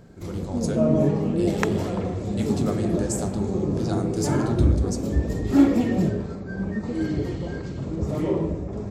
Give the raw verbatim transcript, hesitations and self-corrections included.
Un po' di cose e emotivamente è stato pesante, soprattutto l'ultima settimana.